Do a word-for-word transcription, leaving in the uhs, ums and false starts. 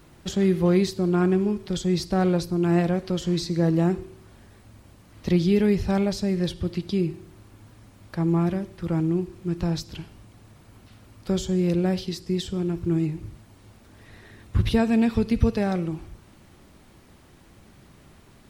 Τόσο η βοή στον άνεμο, τόσο η στάλα στον αέρα, τόσο η σιγαλιά. Τριγύρω η θάλασσα η δεσποτική, καμάρα του ουρανού με τ' άστρα. Τόσο η ελάχιστή σου αναπνοή, που πια δεν έχω τίποτε άλλο.